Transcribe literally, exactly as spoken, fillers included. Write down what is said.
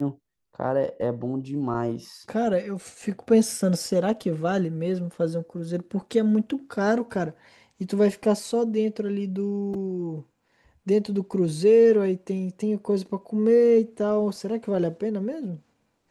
Cara, é é bom demais. Cara, eu fico pensando, será que vale mesmo fazer um cruzeiro? Porque é muito caro, cara. E tu vai ficar só dentro ali do dentro do cruzeiro, aí tem tem coisa pra comer e tal. Será que vale a pena mesmo?